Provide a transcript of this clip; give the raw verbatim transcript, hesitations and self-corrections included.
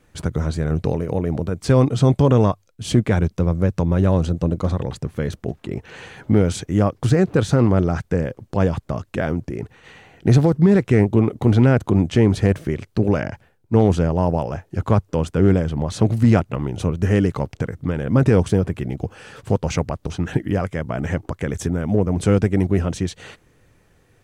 sitäköhän siellä nyt oli, oli. mutta se on, se on todella sykähdyttävä veto. Mä jaoin sen tuonne kasarilaisten Facebookiin myös. Ja kun se Enter Sandman lähtee pajahtaa käyntiin, niin sä voit melkein, kun, kun sä näet, kun James Hetfield tulee, nousee lavalle ja katsoo sitä yleisömassa. Se on kuin Vietnamin, se on, että helikopterit menee. Mä en tiedä, onko se jotenkin niin kuin photoshopattu sinne jälkeenpäin ne heppakelit sinne ja muuta, mutta se on jotenkin niin kuin ihan siis